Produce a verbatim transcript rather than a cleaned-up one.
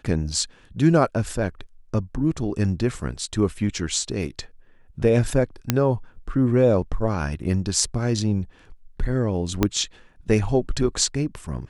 Cons do not affect a brutal indifference to a future state. They affect no puerile pride in despising perils which they hope to escape from.